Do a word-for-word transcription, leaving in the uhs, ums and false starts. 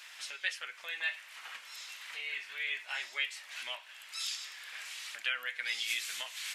So the best way to clean that is with a wet mop. I don't recommend you use the mop